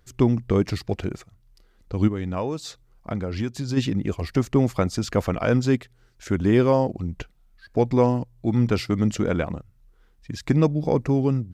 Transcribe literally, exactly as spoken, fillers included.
Stiftung Deutsche Sporthilfe. Darüber hinaus engagiert sie sich in ihrer Stiftung Franziska von Almsick für Lehrer und Sportler, um das Schwimmen zu erlernen. Sie ist Kinderbuchautorin,